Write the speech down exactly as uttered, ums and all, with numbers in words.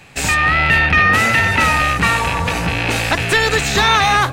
To the shore.